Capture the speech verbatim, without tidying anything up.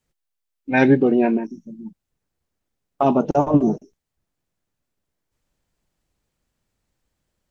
मैं भी बढ़िया, मैं भी बढ़िया। हाँ बताओ ना।